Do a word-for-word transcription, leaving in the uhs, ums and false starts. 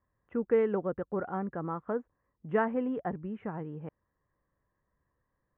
چونکہ لغت قرآن کا ماخذ جاہلی عربی شاعری ہے۔